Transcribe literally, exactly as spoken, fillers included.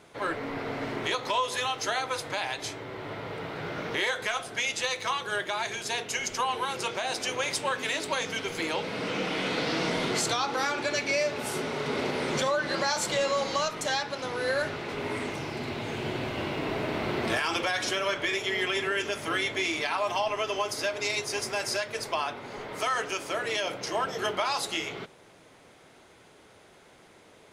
He'll close in on Travis Patch. Here comes B J Conger, a guy who's had two strong runs the past two weeks working his way through the field. Scott Brown gonna give Jordan Grabowski a little love tap in the rear. Down the back straightaway, bidding you your leader in the three B. Alan Halderman, the one seventy-eight, sits in that second spot. Third, the thirty of Jordan Grabowski.